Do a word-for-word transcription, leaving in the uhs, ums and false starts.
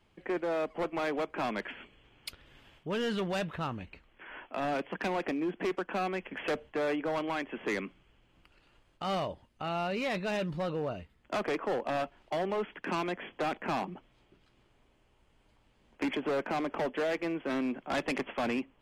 I could uh, plug my webcomics. What is a webcomic? Uh, it's kind of like a newspaper comic, except uh, you go online to see them. Oh, uh, yeah, go ahead and plug away. Okay, cool. Uh, almost comics dot com. Features a comic called Dragons, and I think it's funny.